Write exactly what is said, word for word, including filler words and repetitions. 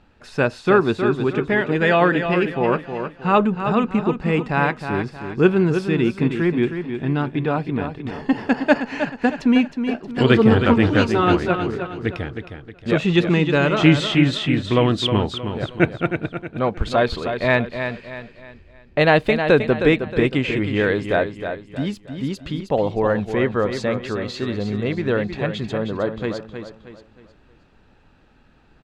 access services, which apparently they already pay for. How do how do people pay taxes, live in the city, contribute, and not be documented? That to me, to me, well, they can't. I think that's the point. They can't. They can't. They can't. So she just made that up. She's she's she's blowing smoke. No, precisely. And and and. And I think that the big, big issue here is that these these people who are in favor of sanctuary cities, I mean, maybe their intentions are in the right place.